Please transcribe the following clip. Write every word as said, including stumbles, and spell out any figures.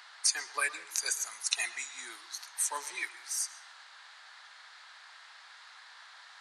Templating systems can be used for views.